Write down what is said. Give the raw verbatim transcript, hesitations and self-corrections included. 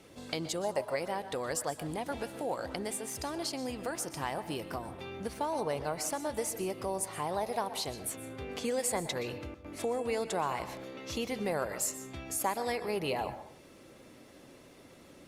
Enjoy the great outdoors like never before in this astonishingly versatile vehicle. The following are some of this vehicle's highlighted options: keyless entry, four-wheel drive, heated mirrors, satellite radio,